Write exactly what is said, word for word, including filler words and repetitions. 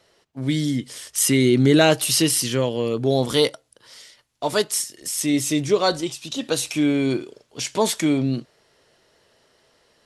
Oui, c'est mais là, tu sais, c'est genre euh, bon en vrai, en fait, c'est c'est dur à expliquer parce que je pense que